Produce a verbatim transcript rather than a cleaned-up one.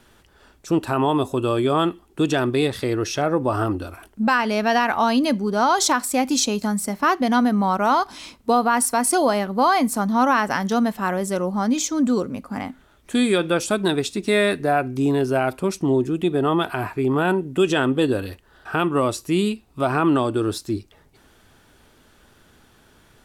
چون تمام خدایان دو جنبه خیر و شر رو با هم دارن. بله، و در آیین بودا شخصیتی شیطان صفت به نام مارا با وسوسه و اغوا انسانها رو از انجام فرایض روحانیشون دور میکنه. توی یادداشتات نوشتی که در دین زرتشت موجودی به نام اهریمن دو جنبه داره، هم راستی و هم نادرستی.